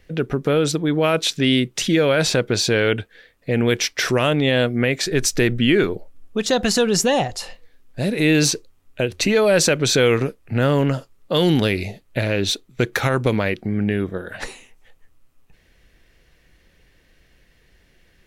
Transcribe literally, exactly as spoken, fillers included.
to propose that we watch the T O S episode in which Tranya makes its debut. Which episode is that? That is a T O S episode known only as the Carbamite Maneuver.